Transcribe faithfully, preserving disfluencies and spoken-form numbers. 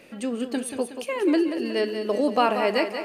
جوجو تمسحوا كامل الغبار هذاك